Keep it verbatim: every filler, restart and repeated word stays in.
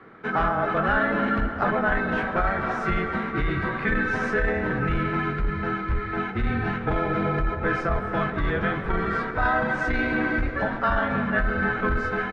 Aber nein, aber nein, sprach sie, ich küsse nie. Ich hob es auch von ihrem Fuß, bat sie um einen Kuss.